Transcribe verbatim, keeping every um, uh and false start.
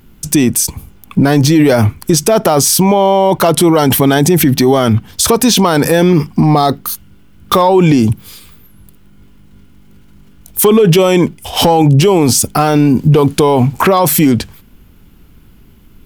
State, Nigeria. E start as small cattle ranch for nineteen fifty-one. Scottish man M. Macaulay follow join Hugh Jones and Doctor Crowfield